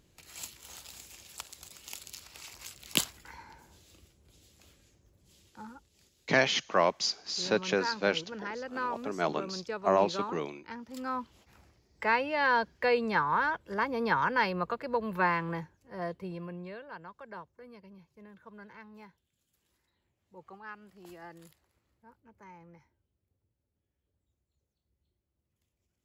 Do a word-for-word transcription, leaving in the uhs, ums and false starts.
Cash crops such as vegetables and watermelons are also grown. Ăn thấy ngon. Cái cây nhỏ, lá nhỏ nhỏ này mà có cái bông vàng nè, thì mình nhớ là nó có độc đó nha cả nhà, cho nên không nên ăn nha. Bồ công anh thì đó, nó tàn nè.